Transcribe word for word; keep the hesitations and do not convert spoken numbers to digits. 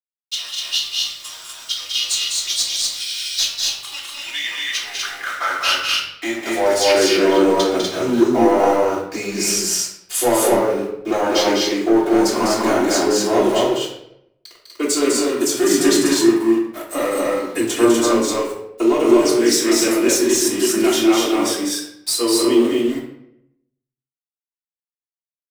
Who are these foreign, largely organized gangs involved? It's a, it's a, it's a very different group uh, in terms of a lot of those places, ethnicities, different nationalities. So, I mean,